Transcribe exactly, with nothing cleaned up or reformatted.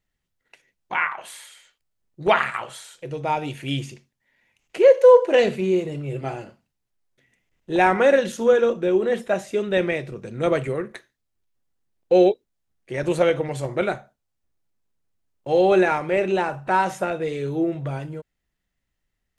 Wow. Wow. Esto está difícil. ¿Qué tú prefieres, mi hermano? ¿Lamer el suelo de una estación de metro de Nueva York? O, que ya tú sabes cómo son, ¿verdad? O lamer la taza de un baño.